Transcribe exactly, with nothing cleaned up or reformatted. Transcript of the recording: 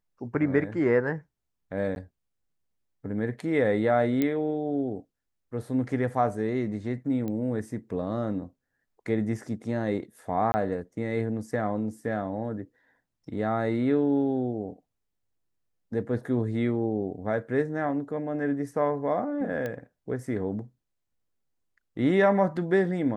O primeiro É, que é, né? é. Primeiro que é. E aí o professor não queria fazer de jeito nenhum esse plano, porque ele disse que tinha e- falha, tinha erro não sei aonde, não sei aonde. E aí o depois que o Rio vai preso, né? A única maneira de salvar é com esse roubo. E a morte do Berlim, mano.